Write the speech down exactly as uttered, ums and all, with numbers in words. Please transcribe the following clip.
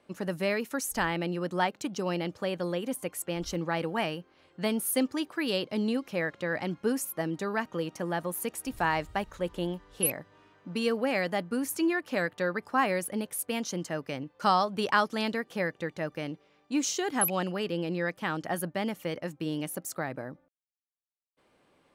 for the very first time and you would like to join and play the latest expansion right away, then simply create a new character and boost them directly to level sixty-five by clicking here. Be aware that boosting your character requires an expansion token, called the Outlander Character Token. You should have one waiting in your account as a benefit of being a subscriber.